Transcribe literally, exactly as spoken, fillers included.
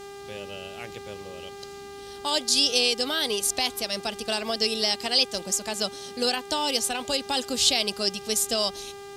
per, anche per loro. Oggi e domani Spezia, ma in particolar modo il Canaletto, in questo caso l'Oratorio, sarà un po' il palcoscenico di questo